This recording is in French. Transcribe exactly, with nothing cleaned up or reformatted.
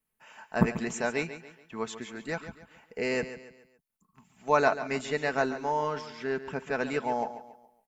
avec les saris, tu vois ce que je veux dire? Et voilà, mais généralement, je préfère lire en,